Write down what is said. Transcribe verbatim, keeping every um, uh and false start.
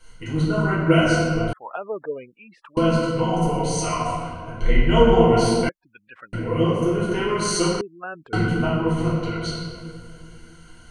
It was never aggressive, but forever going east, west, north, or south, and paid no more respect to the different worlds than if they were so lanterns without reflectors.